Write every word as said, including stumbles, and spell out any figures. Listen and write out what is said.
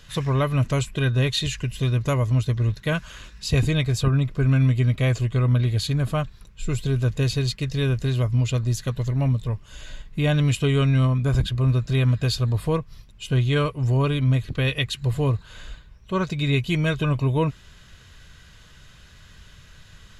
Θα προλάβει να φτάσει στους τριάντα έξι ίσως και τους τριάντα επτά βαθμούς τα υπηρετικά. Σε Αθήνα και Θεσσαλονίκη περιμένουμε γενικά έθριο καιρό με λίγα σύννεφα, στους τριάντα τέσσερις και τριάντα τρεις βαθμούς αντίστοιχα το θερμόμετρο. Οι άνεμοι στο Ιόνιο δεν θα ξεπερνούν τα τρία με τέσσερα μποφόρ, στο Αιγαίο βόρει μέχρι έξι μποφόρ. Τώρα την Κυριακή, ημέρα των εκλογών.